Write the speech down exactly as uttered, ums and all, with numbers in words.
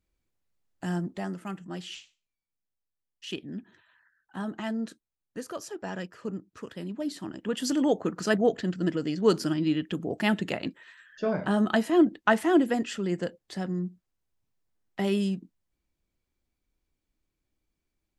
um, down the front of my sh shin. Um, and this got so bad I couldn't put any weight on it, which was a little awkward because I'd walked into the middle of these woods and I needed to walk out again. Sure. Um, I found I found eventually that um, a